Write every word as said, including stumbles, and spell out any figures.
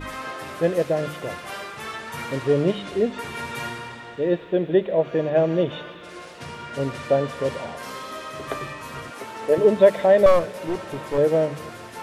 denn er dankt Gott. Und wer nicht ist, der ist im Blick auf den Herrn nicht und dankt Gott auch. Denn unser keiner lebt sich selber,